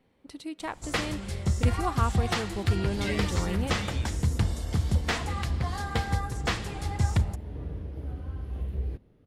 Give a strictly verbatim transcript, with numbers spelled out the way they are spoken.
to two chapters in, but if you're halfway through a book and you're not enjoying it,